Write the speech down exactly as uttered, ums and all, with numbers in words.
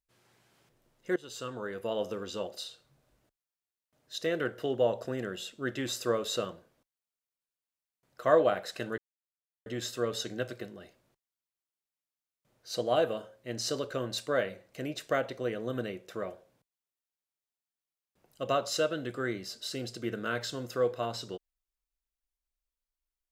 Here's a summary of all of the results. Standard pool ball cleaners reduce throw some. Car wax can reduce throw significantly. Saliva and silicone spray can each practically eliminate throw. About seven degrees seems to be the maximum throw possible